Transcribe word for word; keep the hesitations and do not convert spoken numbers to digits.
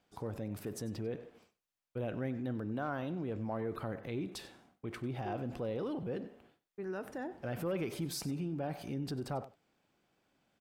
core thing fits into it. But at rank number nine, we have Mario Kart eight, which we have and play a little bit. We love that. And I feel like it keeps sneaking back into the top